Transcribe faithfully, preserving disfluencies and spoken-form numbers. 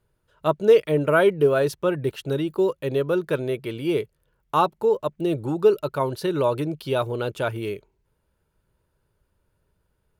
अपने Android device पर dictionary को इनेबल करने के लिए, आपको अपने गूगल अकाउंट से लॉगिन किया होना चाहिए.